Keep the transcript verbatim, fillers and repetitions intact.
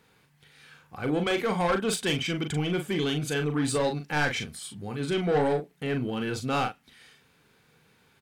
I will make a hard distinction between the feelings and the resultant actions. One is immoral and one is not.